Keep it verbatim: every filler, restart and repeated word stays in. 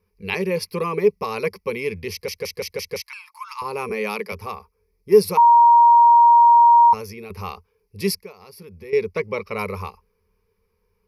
नए रेस्तरां में पालक पनीर डिश कश कश कश कश कश बिल्कुल आला मयार का था। ये ज़ाज़ीना था जिसका असर देर तक बरकरार रहा।